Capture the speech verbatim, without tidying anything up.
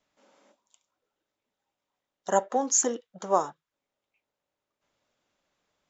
рапунцель два